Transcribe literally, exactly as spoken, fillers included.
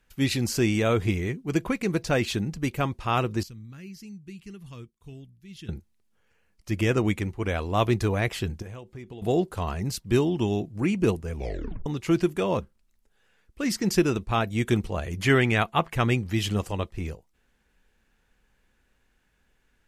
Vision C E O here with a quick invitation to become part of this amazing beacon of hope called Vision. Together we can put our love into action to help people of all kinds build or rebuild their lives on the truth of God. Please consider the part you can play during our upcoming Vision-a-thon appeal.